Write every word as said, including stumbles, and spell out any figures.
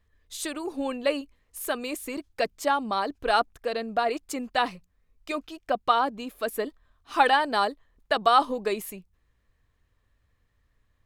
ਸ਼ੁਰੂ ਹੋਣ ਲਈ ਸਮੇਂ ਸਿਰ ਕੱਚਾ ਮਾਲ ਪ੍ਰਾਪਤ ਕਰਨ ਬਾਰੇ ਚਿੰਤਾ ਹੈ ਕਿਉਂਕਿ ਕਪਾਹ ਦੀ ਫ਼ਸਲ ਹੜ੍ਹਾਂ ਨਾਲ ਤਬਾਹ ਹੋ ਗਈ ਸੀ।